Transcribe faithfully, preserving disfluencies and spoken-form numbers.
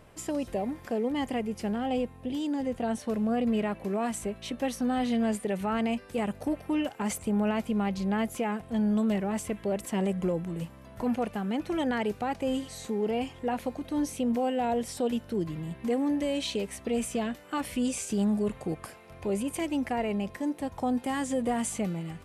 Să uităm că lumea tradițională e plină de transformări miraculoase și personaje năzdrăvane, iar cucul a stimulat imaginația în numeroase părți ale globului. Comportamentul înaripatei sure l-a făcut un simbol al solitudinii, de unde și expresia a fi singur cuc. Poziția din care ne cântă contează de asemenea.